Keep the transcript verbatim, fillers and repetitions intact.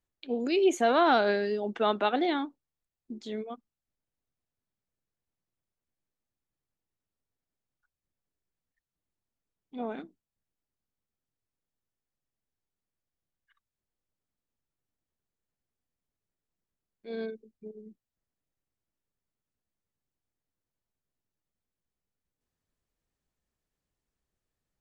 Oui, ça va, euh, on peut en parler, hein. Dis-moi. Ouais. Hum,